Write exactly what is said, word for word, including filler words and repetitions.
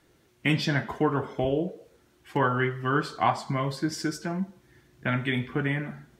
inch and a quarter hole for a reverse osmosis system that I'm getting put in